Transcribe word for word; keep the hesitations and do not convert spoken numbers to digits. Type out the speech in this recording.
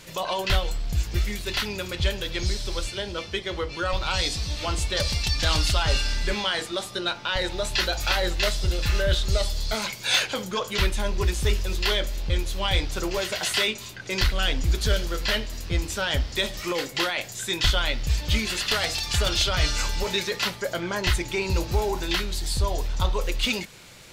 But oh no, refuse the kingdom agenda. You move to a slender figure with brown eyes. One step downside. Demise, lust in the eyes, lust in the eyes, lust in the flesh, lust. Ah, have got you entangled in Satan's web. Entwined to the words that I say, incline. You can turn and repent in time. Death glow bright, sin shine. Jesus Christ, sunshine. What does it profit a man to gain the world and lose his soul? I got the king.